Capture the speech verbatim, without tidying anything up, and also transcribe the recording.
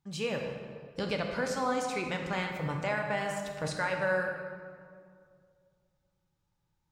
And you, you'll get a personalized treatment plan from a therapist, prescriber,